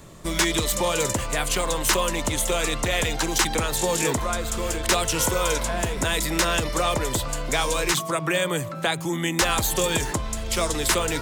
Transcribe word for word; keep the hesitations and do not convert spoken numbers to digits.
Увидел спойлер, я в черном сонике, сторителлинг, русский трансфолдинг. Кто что стоит, найди nine problems. Говоришь проблемы, так у меня стоит. Черный соник,